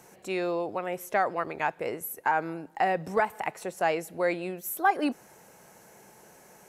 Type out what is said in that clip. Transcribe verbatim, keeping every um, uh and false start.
do when I start warming up is um, a breath exercise where you slightly